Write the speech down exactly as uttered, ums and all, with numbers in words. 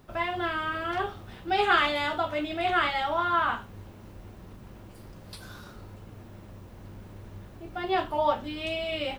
แป้งนะไม่หายแล้วต่อไปนี้ไม่หายแล้วอ่ะพี่แป้งอย่าโกรธดิ